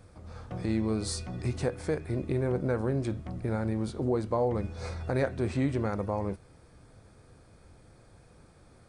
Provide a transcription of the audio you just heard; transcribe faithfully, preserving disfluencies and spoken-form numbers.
He was, he kept fit, he, he never, never injured, you know, and he was always bowling. And he had to do a huge amount of bowling.